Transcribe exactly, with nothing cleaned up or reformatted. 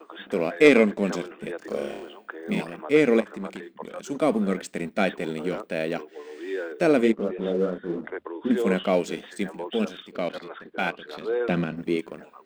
Tuolla Eeron konsertti. Minä olen Eero Lehtimäki, sun kaupunginorkesterin taiteellinen johtaja, ja tällä viikolla tulee Sinfoniakausi, Sinfoniakonserttikausi päätöksensä tämän viikon